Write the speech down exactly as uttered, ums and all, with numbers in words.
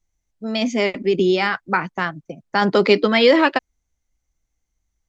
me serviría bastante. Tanto que tú me ayudes a